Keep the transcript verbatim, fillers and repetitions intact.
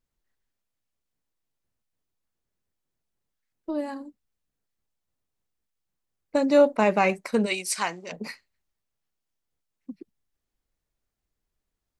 对啊，但就白白坑了一餐这样。